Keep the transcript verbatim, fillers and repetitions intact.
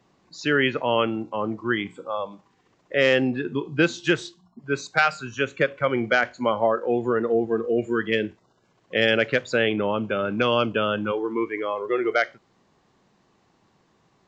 series on on grief, um, and this just this passage just kept coming back to my heart over and over and over again, and I kept saying, "No, I'm done. No, I'm done. No, we're moving on. We're going to go back to."